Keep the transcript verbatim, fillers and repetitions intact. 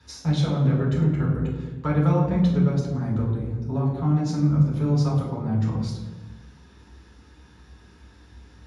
I shall endeavour to interpret, by developing to the best of my ability, the laconism of the philosophical naturalist.